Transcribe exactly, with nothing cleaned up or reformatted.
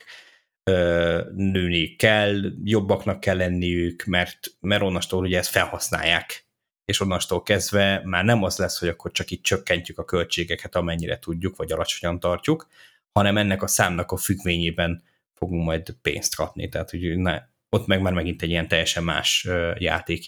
nőni kell, jobbaknak kell lenniük, mert, mert onnastól ugye ezt felhasználják, és onnastól kezdve már nem az lesz, hogy akkor csak itt csökkentjük a költségeket, amennyire tudjuk, vagy alacsonyan tartjuk, hanem ennek a számnak a függvényében fogunk majd pénzt kapni, tehát hogy ne, ott meg már megint egy ilyen teljesen más játék